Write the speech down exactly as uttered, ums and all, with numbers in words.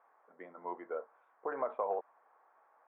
being the movie, the pretty much the whole